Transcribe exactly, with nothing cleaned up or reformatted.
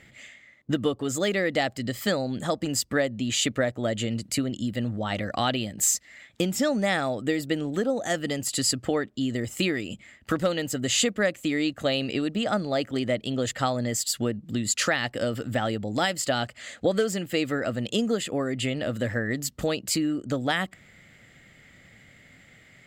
The book was later adapted to film, helping spread the shipwreck legend to an even wider audience. Until now, there's been little evidence to support either theory. Proponents of the shipwreck theory claim it would be unlikely that English colonists would lose track of valuable livestock, while those in favor of an English origin of the herds point to the lack